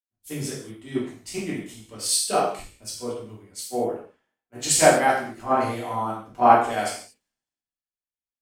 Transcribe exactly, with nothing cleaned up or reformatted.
things that we do continue to keep us stuck as opposed to moving us forward. I just had Matthew McConaughey on the podcast